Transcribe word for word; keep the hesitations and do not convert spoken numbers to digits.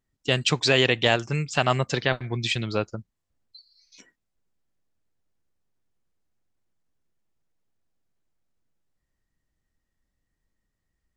Yani çok güzel yere geldin. Sen anlatırken bunu düşündüm zaten.